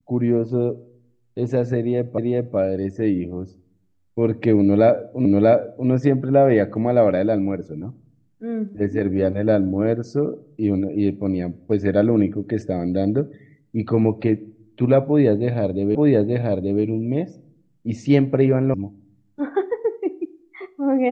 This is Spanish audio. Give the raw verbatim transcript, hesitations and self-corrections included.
curioso esa serie de, serie de padres e hijos, porque uno la, uno la, uno siempre la veía como a la hora del almuerzo, ¿no? Le Ujú. servían el almuerzo y uno, y ponían, pues era lo único que estaban dando, y como que tú la podías dejar de ver, podías dejar de ver un mes y siempre iban lo mismo. Ok.